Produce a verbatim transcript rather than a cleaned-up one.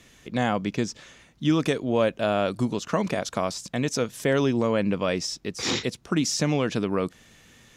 now, because you look at what uh, Google's Chromecast costs, and it's a fairly low-end device. It's it's pretty similar to the Roku.